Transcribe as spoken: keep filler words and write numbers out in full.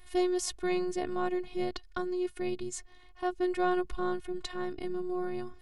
Famous springs and modern hit on the Euphrates have been drawn upon from time immemorial.